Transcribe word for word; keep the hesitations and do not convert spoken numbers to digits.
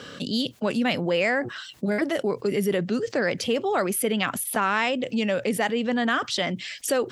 eat, what you might wear. Where the, is it a booth or a table? Are we sitting outside? You know, is that even an option? So